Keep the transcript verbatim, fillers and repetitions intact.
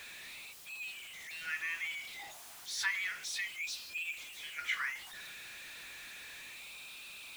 in any serious infantry.